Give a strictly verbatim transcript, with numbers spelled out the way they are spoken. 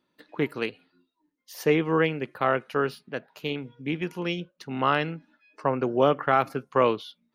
quickly, savoring the characters that came vividly to mind from the well-crafted prose.